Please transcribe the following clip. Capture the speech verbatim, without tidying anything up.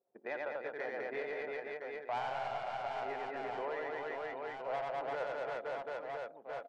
Tenta se defender para esses dois próximos anos.